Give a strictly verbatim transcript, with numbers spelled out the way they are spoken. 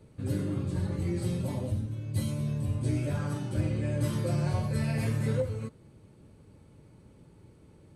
We are thinking about that girl.